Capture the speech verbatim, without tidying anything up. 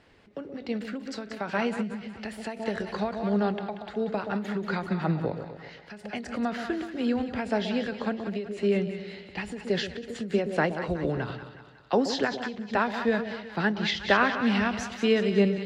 Und mit dem Flugzeug verreisen, das zeigt der Rekordmonat Oktober am Flughafen Hamburg. Fast eins Komma fünf Millionen Passagiere konnten wir zählen. Das ist der Spitzenwert seit Corona. Ausschlaggebend dafür waren die starken Herbstferien,